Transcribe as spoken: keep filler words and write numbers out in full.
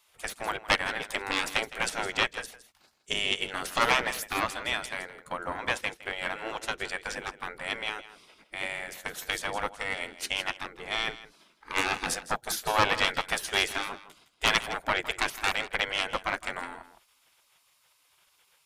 que es como el periodo en el que más se ha impreso billetes. Y, y no solo en Estados Unidos, en Colombia se imprimieron muchos billetes en la pandemia, eh, estoy seguro que en China también. Ah, hace poco estuve leyendo que Suiza tiene como política estar imprimiendo para que no,